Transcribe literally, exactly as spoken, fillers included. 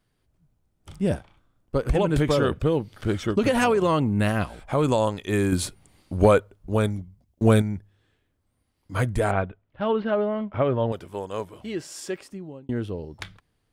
Yeah. But pull him and his picture, pull picture. Look at Howie Long now. Howie Long is what when when my dad. How old is Howie Long? Howie Long went to Villanova. He is sixty-one years old.